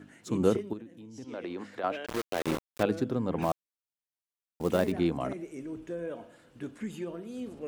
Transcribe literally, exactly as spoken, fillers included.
സുന്ദർ ഒരു ഇന്ത്യൻ നടിയും രാഷ്ട്രീയകാരിയും ചലച്ചിത്ര നിർമ്മാതാവും അവതാരികയുമാണ്.